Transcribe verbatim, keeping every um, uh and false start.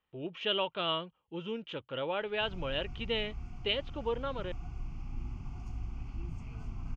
खुबश्या लोकांक अजून चक्रवाड व्याज म्हळ्यार कितें तेंच खबर ना मरे.